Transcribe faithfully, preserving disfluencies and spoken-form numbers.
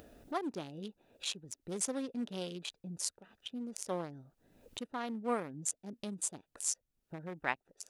One day, she was busily engaged in scratching the soil to find worms and insects for her breakfast.